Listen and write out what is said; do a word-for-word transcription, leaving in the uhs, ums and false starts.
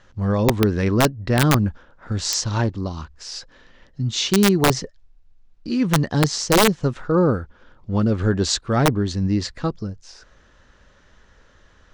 Moreover, they let down her side locks, and she was even as saith of her one of her describers in these couplets.